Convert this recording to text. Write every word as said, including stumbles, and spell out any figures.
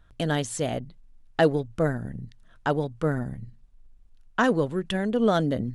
And I said, I will burn, I will burn. I will return to London.